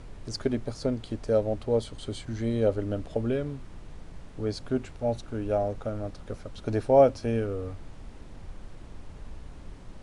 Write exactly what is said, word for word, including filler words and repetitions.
Est-ce que les personnes qui étaient avant toi sur ce sujet avaient le même problème? Ou est-ce que tu penses qu'il y a quand même un truc à faire? Parce que des fois, tu sais, euh,